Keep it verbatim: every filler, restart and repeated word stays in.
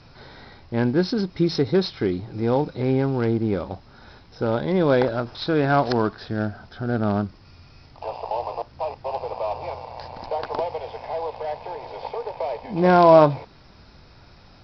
And this is a piece of history, the old A M radio. So anyway, I'll show you how it works here. I'll turn it on. Just a moment. Let's talk a little bit about him. Doctor Levin is a chiropractor. He's a certified... Now, uh,